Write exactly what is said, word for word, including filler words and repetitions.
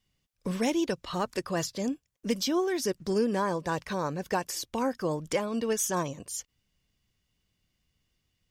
Ready to pop the question? The jewelers at Blue Nile dot com have got sparkle down to a science